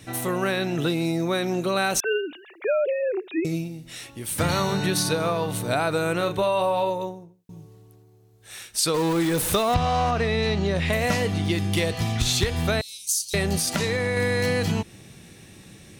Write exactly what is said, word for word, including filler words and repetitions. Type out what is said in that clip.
Friendly when glassy, you found yourself having a ball. So you thought in your head you'd get shit-faced instead.